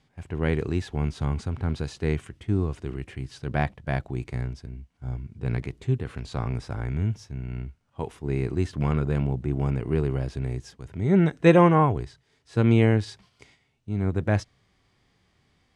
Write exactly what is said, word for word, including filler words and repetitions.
I have to write at least one song. Sometimes I stay for two of the retreats. They're back-to-back weekends, and um, then I get two different song assignments, and hopefully at least one of them will be one that really resonates with me. And they don't always. Some years, you know, the best